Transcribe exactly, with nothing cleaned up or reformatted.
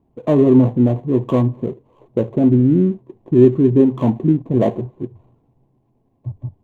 other mathematical concepts that can be used to represent complete lattices.